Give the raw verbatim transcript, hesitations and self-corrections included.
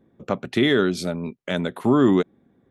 puppeteers and, and the crew.